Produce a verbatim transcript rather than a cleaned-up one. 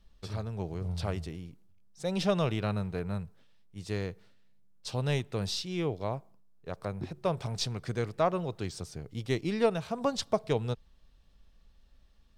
가는 거고요. 음. 자 이제 이 생셔널이라는 데는 이제 전에 있던 씨이오가 약간 했던 방침을 그대로 따른 것도 있었어요. 이게 일 년에 한 번씩밖에 없는